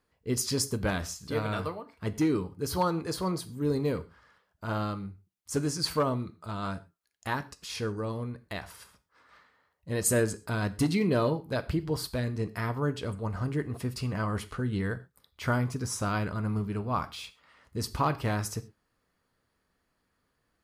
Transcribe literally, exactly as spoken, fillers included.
It's just the best. Do you have uh, another one? I do. This one, this one's really new. Um, so this is from uh, at Sharon F. And it says, uh, did you know that people spend an average of one hundred fifteen hours per year trying to decide on a movie to watch? This podcast